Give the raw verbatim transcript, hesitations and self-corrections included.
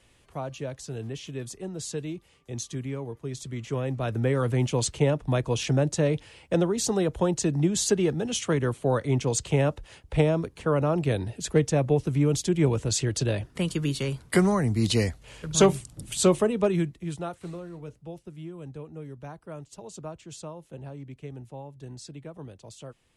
projects and initiatives in the city. In studio, we're pleased to be joined by the Mayor of Angels Camp, Michael Chimenti, and the recently appointed new city administrator for Angels Camp, Pam Karanangan. It's great to have both of you in studio with us here today. Thank you, B J. Good morning, B J. Good morning. So, so for anybody who, who's not familiar with both of you and don't know your backgrounds, tell us about yourself and how you became involved in city government. I'll start.